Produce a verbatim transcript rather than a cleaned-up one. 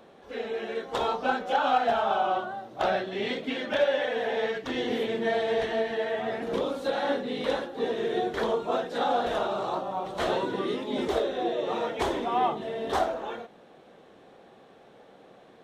को बचाया अली की बेटी ने, हुसैनियत को बचाया अली की बेटी ने।